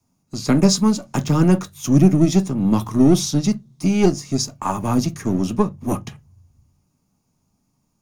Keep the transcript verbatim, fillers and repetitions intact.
زنڈس منٛز اچانک ژوٗرِ روٗزِتھ مخلوٗص سٕنزِ تیز حِصہٕ آوازِ کھیوٚوُس بہٕ وۄٹھ۔